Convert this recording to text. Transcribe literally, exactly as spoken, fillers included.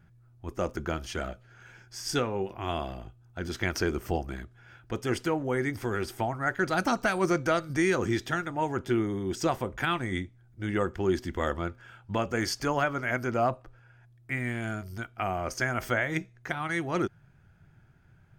without the gunshot. So uh, I just can't say the full name. But they're still waiting for his phone records. I thought that was a done deal. He's turned them over to Suffolk County, New York Police Department, but they still haven't ended up in uh, Santa Fe County. What is